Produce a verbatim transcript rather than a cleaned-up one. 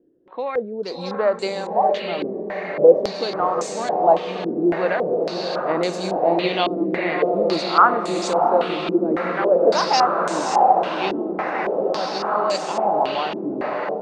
car, you would you that damn marshmallow, but you putting on the front like you, you whatever. And if you, and you know what I'm saying, if you was honest with yourself and be like, you know what, because I have, you know what I'm saying, like, you know what, I am a marshmallow.